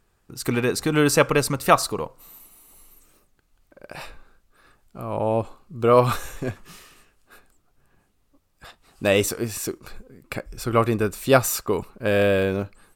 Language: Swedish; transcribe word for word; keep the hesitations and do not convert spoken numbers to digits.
Skulle, det, skulle du se på det som ett fiasko då? Ja, bra. Nej, så, så, såklart inte ett fiasko. Eh,